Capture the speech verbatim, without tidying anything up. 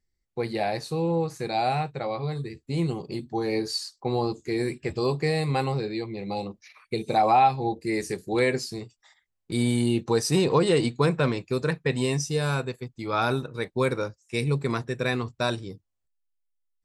Pues ya eso será trabajo del destino y pues como que, que todo quede en manos de Dios, mi hermano. Que el trabajo, que se esfuerce. Y pues sí, oye, y cuéntame, ¿qué otra experiencia de festival recuerdas? ¿Qué es lo que más te trae nostalgia?